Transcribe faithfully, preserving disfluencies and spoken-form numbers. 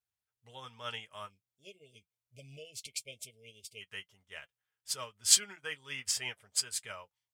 blowing money on literally the most expensive real estate they can get. So the sooner they leave San Francisco,